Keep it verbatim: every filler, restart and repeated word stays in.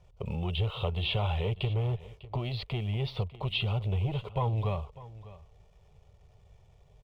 مجھے خدشہ ہے کہ میں کوئز کے لیے سب کچھ یاد نہیں رکھ پاؤں گا۔